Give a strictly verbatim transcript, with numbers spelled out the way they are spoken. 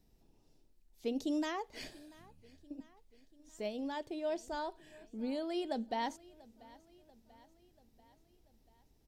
Thinking that, saying that to yourself, really the best